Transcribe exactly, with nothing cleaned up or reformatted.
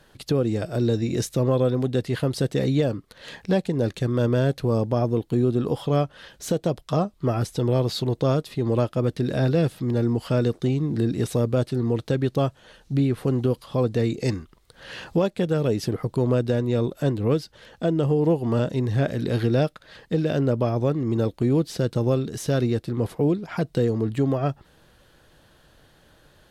فيكتوريا الذي استمر لمدة خمسة أيام، لكن الكمامات وبعض القيود الأخرى ستبقى مع استمرار السلطات في مراقبة الآلاف من المخالطين للإصابات المرتبطة بفندق هوليداي إن. وأكد رئيس الحكومة دانيال أندروز أنه رغم إنهاء الإغلاق إلا أن بعضا من القيود ستظل سارية المفعول حتى يوم الجمعة،